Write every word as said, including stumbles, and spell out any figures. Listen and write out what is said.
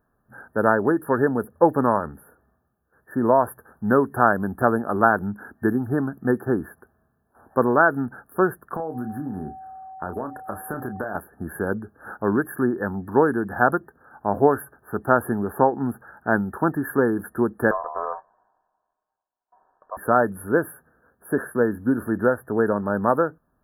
that I wait for him with open arms." She lost no time in telling Aladdin, bidding him make haste. But Aladdin first called the genie. "I want a scented bath," he said, "a richly embroidered habit, a horse surpassing the Sultan's, and twenty slaves to attend. Besides this, six slaves beautifully dressed to wait on my mother,